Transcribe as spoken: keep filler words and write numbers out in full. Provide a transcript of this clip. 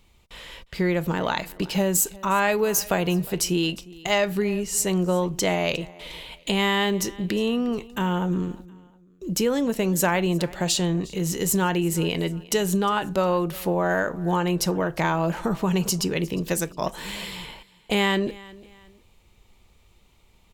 period of my life because I was fighting fatigue every single day. And being, um, dealing with anxiety and depression is, is not easy, and it does not bode for wanting to work out or wanting to do anything physical. And